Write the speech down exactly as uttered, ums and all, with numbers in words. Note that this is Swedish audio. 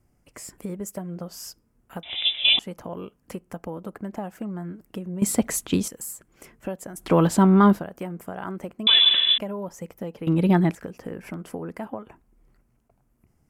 Vi bestämde oss att sitt håll titta på dokumentärfilmen Give Me Sex Jesus för att sen stråla samman för att jämföra anteckningar och åsikter kring renhetskultur från två olika håll.